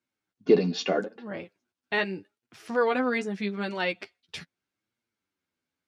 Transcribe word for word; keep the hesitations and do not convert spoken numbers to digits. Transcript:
getting started. Right. And for whatever reason, if you've been like,